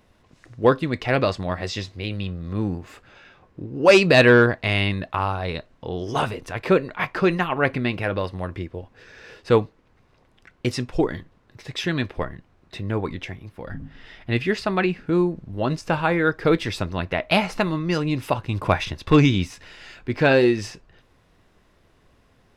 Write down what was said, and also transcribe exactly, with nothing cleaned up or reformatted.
working with kettlebells more has just made me move way better, and I love it. I couldn't, I could not recommend kettlebells more to people. So it's important. It's extremely important to know what you're training for. And if you're somebody who wants to hire a coach or something like that, ask them a million fucking questions, please, because